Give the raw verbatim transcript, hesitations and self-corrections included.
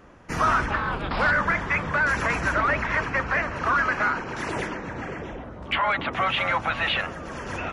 We're erecting barricades as a makeshift defense perimeter. Droids approaching your position.